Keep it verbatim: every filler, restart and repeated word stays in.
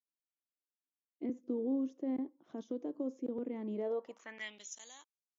Ez dugu uste jasotako zigorrean iradokitzen den bezala,